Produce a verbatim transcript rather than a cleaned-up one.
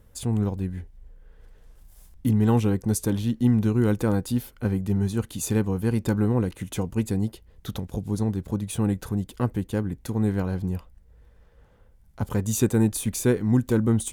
de leur début. Il mélange avec nostalgie hymnes de rue alternatifs avec des mesures qui célèbrent véritablement la culture britannique tout en proposant des productions électroniques impeccables et tournées vers l'avenir. Après dix-sept années de succès, moult albums